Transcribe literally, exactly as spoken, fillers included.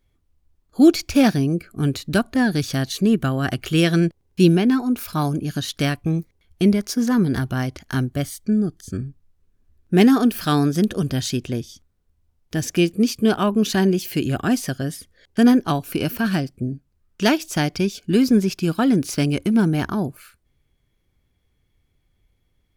Ruth Thering und Doktor Richard Schneebauer erklären, wie Männer und Frauen ihre Stärken in der Zusammenarbeit am besten nutzen. Männer und Frauen sind unterschiedlich. Das gilt nicht nur augenscheinlich für ihr Äußeres, sondern auch für ihr Verhalten. Gleichzeitig lösen sich die Rollenzwänge immer mehr auf.